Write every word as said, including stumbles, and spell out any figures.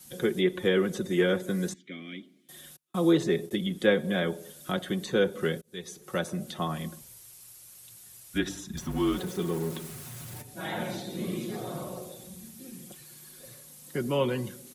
look at the appearance of the earth and the sky, how is it that you don't know how to interpret this present time? This is the word of the Lord. Thanks be to God. Good morning.